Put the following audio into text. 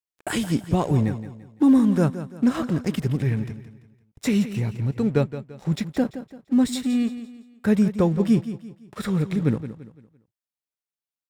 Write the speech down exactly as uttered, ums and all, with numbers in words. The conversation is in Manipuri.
ꯑꯩꯒꯤ ꯏꯄꯥ ꯑꯣꯏꯅ ꯃꯃꯥꯡꯗ ꯅꯍꯥꯛꯅ ꯑꯩꯒꯤꯗꯃꯛ ꯂꯩꯔꯝꯗꯦ꯫ ꯆꯍꯤ ꯀꯌꯥꯒꯤ ꯃꯇꯨꯡꯗ ꯍꯧꯖꯤꯛꯇ ꯃꯁꯤ ꯀꯔꯤ ꯇꯧꯕꯒꯤ ꯄꯨꯊꯣꯔꯛꯂꯤꯕꯅꯣ?